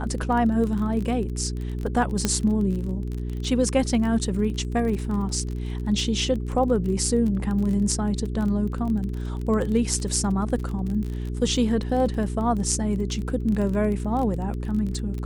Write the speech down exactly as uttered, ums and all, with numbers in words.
had to climb over high gates, but that was a small evil. She was getting out of reach very fast, and she should probably soon come within sight of Dunlow Common, or at least of some other common, for she had heard her father say that you couldn't go very far without coming to a